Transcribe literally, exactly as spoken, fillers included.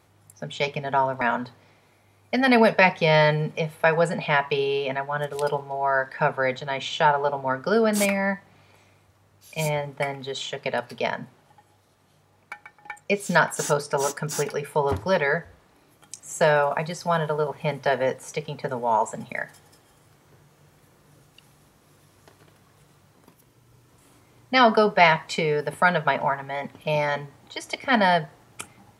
So I'm shaking it all around. And then I went back in if I wasn't happy and I wanted a little more coverage, and I shot a little more glue in there and then just shook it up again. It's not supposed to look completely full of glitter, so I just wanted a little hint of it sticking to the walls in here. Now I'll go back to the front of my ornament, and just to kind of